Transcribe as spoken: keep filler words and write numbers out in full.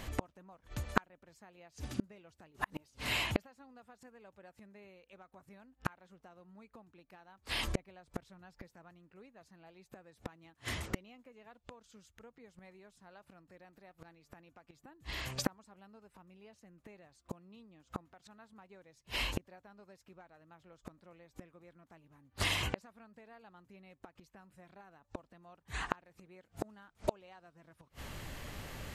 por temor a represalias de los talibanes. Esta segunda fase de la operación de evacuación ha resultado muy complicada, ya que las personas que estaban incluidas en la lista de España tenían que llegar por sus propios medios a la frontera entre Afganistán y Pakistán. Estamos hablando de familias enteras, con niños, con personas mayores y tratando de esquivar además los controles del gobierno talibán. Esa frontera la mantiene Pakistán cerrada por temor a recibir una oleada de refugiados.